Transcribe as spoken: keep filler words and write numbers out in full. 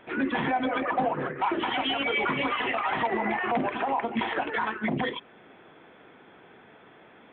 Let's just have it in the corner. I see a little bit. I go on my phone. All of these stuff like we wish.